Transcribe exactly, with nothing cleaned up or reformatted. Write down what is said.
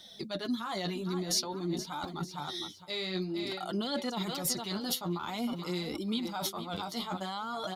hvordan har jeg det egentlig med at sove med min partner? Øhm, og noget af det, der har gjort sig gældende for mig øh, i mine parforhold, det har været,